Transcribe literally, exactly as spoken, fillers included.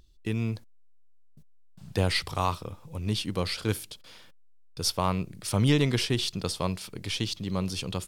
in der Sprache und nicht über Schrift. Das waren Familiengeschichten, das waren Geschichten, die man sich unter